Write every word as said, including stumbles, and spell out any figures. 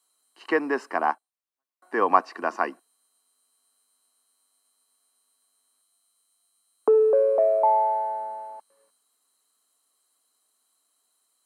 危険ですから、でお待ちください。